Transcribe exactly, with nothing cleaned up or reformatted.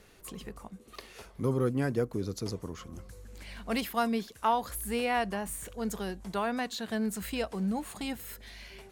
Herzlich willkommen. Доброго дня, дякую за це запрошення. Und ich freue mich auch sehr, dass unsere Dolmetscherin Sophia Onufriev